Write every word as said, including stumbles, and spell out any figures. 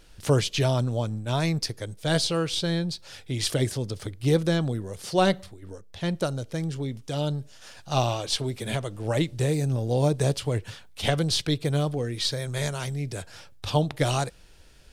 First John one nine, to confess our sins. He's faithful to forgive them. We reflect, we repent on the things we've done uh, so we can have a great day in the Lord. That's what Kevin's speaking of, where he's saying, man, I need to pump God